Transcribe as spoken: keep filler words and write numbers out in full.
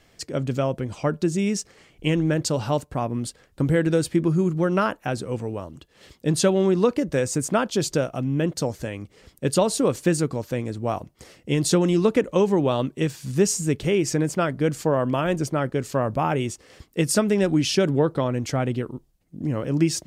of developing heart disease and mental health problems compared to those people who were not as overwhelmed. And so when we look at this, it's not just a, a mental thing, it's also a physical thing as well. And so when you look at overwhelm, if this is the case and it's not good for our minds, it's not good for our bodies, it's something that we should work on and try to get, you know, at least